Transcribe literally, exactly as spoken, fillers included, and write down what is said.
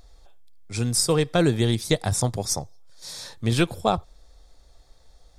Je ne saurais pas le vérifier à cent pour cent. Mais je crois